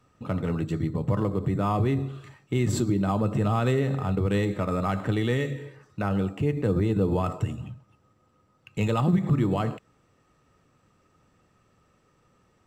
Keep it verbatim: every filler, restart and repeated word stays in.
கண்களை மூடி ஜெபிப்போம். பரலோக பிதாவே, இயேசுவின் நாமத்தினாலே ஆண்டவரே, கடந்த நாட்களிலே நாங்கள் கேட்ட வேத வார்த்தை எங்கள் ஆவிக்குரிய வாழ்க்கை